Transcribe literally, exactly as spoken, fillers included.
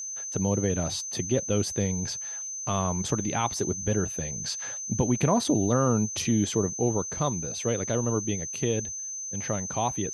to motivate us to get those things. Um, sort of the opposite with bitter things. But we can also learn to sort of overcome this, right? Like I remember being a kid and trying coffee at